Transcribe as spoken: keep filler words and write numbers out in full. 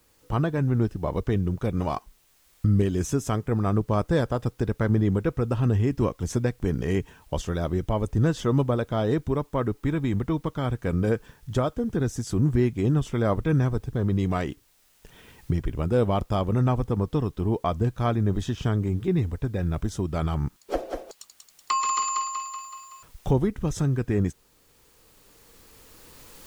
පනගන්වනු ඇති බව පෙන්නුම් කරනවා. මෙලෙස සංක්‍රමණ අනුපාතය යථාතත්ත්වයට පැමිණීමට ප්‍රධාන හේතුවක් ලෙස දැක්වෙන්නේ ඔස්ට්‍රේලියාවේ පවතින ශ්‍රම බලකායේ පුරප්පාඩු පිරවීමට උපකාර කරන ජාත්‍යන්තර සිසුන් වේගයෙන් ඔස්ට්‍රේලියාවට නැවත පැමිණීමයි. මේ පිළිබඳ වාර්තාවන නවතම තොරතුරු අද කාලින විශේෂාංගයෙන් ගෙනීමට දැන් අපි සූදානම්. කොවිඩ් වසංගතය නිසා